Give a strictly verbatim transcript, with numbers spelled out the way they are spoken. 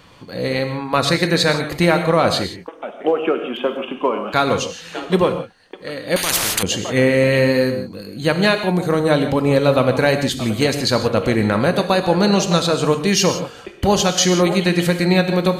Ε, μας έχετε σε ανοιχτή ακρόαση? Όχι, όχι, σε ακουστικό είμαστε. Καλώς. Λοιπόν, ε, ε, για μια ακόμη χρονιά λοιπόν η Ελλάδα μετράει τις πληγές της από τα πύριννα μέτωπα. Επομένως, να σας ρωτήσω πώς αξιολογείτε τη φετινή αντιμετώπιση